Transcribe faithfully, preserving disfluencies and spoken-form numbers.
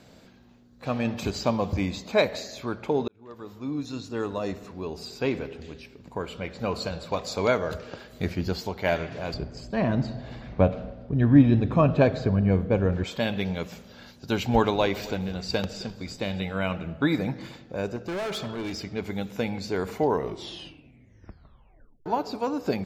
come into some of these texts, we're told that whoever loses their life will save it, which of course makes no sense whatsoever if you just look at it as it stands. But when you read it in the context and when you have a better understanding of that there's more to life than, in a sense, simply standing around and breathing, uh, that there are some really significant things there for us. Lots of other things.